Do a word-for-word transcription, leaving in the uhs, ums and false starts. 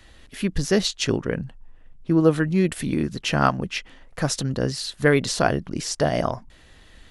If you possess children, he will have renewed for you the charm which custom does very decidedly stale.